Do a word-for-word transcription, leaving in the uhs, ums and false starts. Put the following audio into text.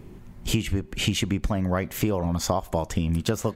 he should be, he should be playing right field on a softball team. He just look